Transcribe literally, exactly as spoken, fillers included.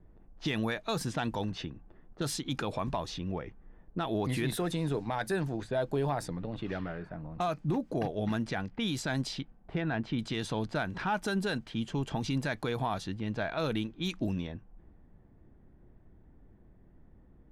减为二十三公顷，这是一个环保行为。那我觉得你说清楚，马政府是在规划什么东西？两百二十三公顷啊、呃，如果我们讲第三期天然气接收站，它真正提出重新再规划的时间在二零一五年。